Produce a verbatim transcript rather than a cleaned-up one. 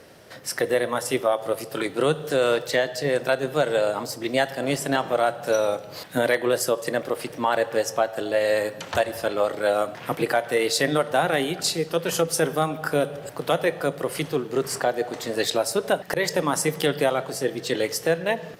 Scădere masivă a profitului brut, ceea ce, într-adevăr, am subliniat că nu este neapărat în regulă să obținem profit mare pe spatele tarifelor aplicate ieșenilor, dar aici totuși observăm că, cu toate că profitul brut scade cu cincizeci la sută, crește masiv cheltuiala cu serviciile externe